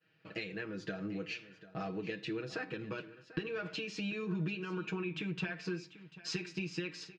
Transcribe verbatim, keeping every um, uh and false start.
A and M has done, which uh, we'll get to in a second. But then you have T C U, who beat number twenty-two Texas sixty-six